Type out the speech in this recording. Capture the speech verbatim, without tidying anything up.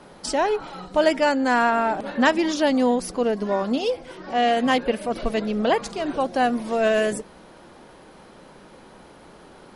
Dzisiaj polega na nawilżeniu skóry dłoni, e, najpierw odpowiednim mleczkiem, potem w